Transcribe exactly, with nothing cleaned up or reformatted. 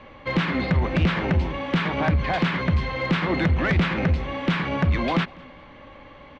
You're so evil, so fantastic, so degrading. You want...